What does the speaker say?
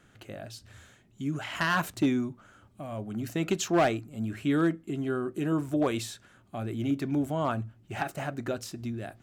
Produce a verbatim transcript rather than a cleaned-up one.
podcast. You have to, uh, when you think it's right and you hear it in your inner voice uh, that you need to move on, you have to have the guts to do that.